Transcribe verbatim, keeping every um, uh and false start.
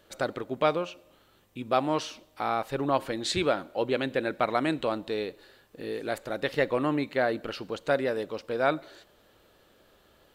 Estar preocupados y vamos a hacer una ofensiva, obviamente en el Parlamento, ante eh, la estrategia económica y presupuestaria de Cospedal.